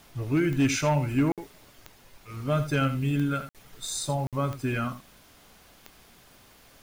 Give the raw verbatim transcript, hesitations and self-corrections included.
Rue des Champs Viaux, vingt et un mille cent vingt et un